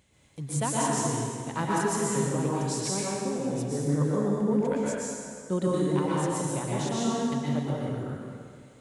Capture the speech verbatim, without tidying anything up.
In Saxony, the abbesses had the right to strike fools with their own portraits, notably the abbesses of Gattesheim and Hebron.